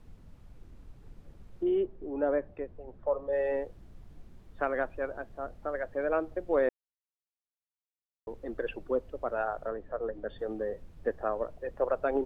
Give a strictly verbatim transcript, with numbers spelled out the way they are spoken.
y una vez que ese informe salga hacia, salga hacia adelante, pues en presupuesto para realizar la inversión de, de, esta, obra, de esta obra tan